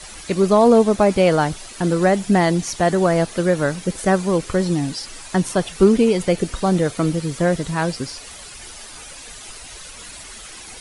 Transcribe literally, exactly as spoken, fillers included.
It was all over by daylight, and the red men sped away up the river with several prisoners, and such booty as they could plunder from the deserted houses.